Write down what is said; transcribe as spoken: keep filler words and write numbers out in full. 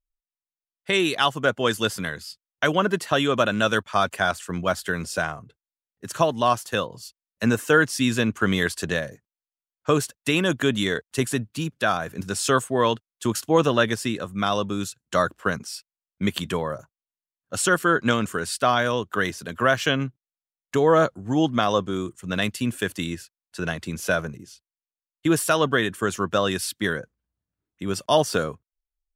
Hey, Alphabet Boys listeners. I wanted to tell you about another podcast from Western Sound. It's called Lost Hills, and the third season premieres today. Host Dana Goodyear takes a deep dive into the surf world to explore the legacy of Malibu's Dark Prince, Mickey Dora. A surfer known for his style, grace, and aggression, Dora ruled Malibu from the nineteen fifties to the nineteen seventies. He was celebrated for his rebellious spirit. He was also